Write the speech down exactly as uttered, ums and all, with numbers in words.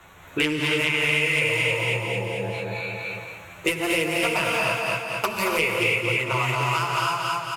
ริมทะเลริมทะเลนี่ก็แบบต้องไพรเวทเก๋กว่าน้อย